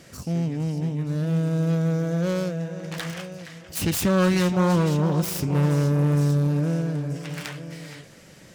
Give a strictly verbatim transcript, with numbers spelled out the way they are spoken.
خونه چشای مسلم